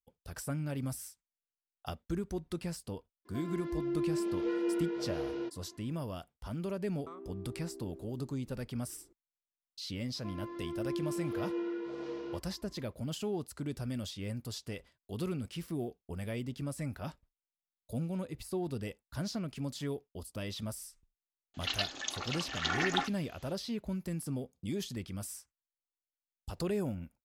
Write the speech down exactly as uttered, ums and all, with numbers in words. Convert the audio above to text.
たくさんあります。Apple Podcast、Google Podcast、Stitcher、そして今はパンドラでもポッドキャストを購読いただきます。支援者になっていただけませんか？私たちがこのショーを作るための支援としてごドルの寄付をお願いできませんか？今後のエピソードで感謝の気持ちをお伝えします。また、そこでしか利用できない新しいコンテンツも入手できます。パトレオン、